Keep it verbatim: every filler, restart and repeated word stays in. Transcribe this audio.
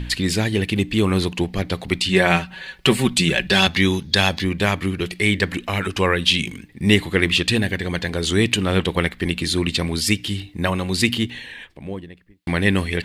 msikilizaji, lakini pia unaweza kutupata kupitia tovuti ya w w w dot a w r dot org. Ni kukaribisha tena katika matangazo yetu, na leo tutakuwa na kipindi kizuri cha muziki na wanamuziki pamoja na kipindi maneno ya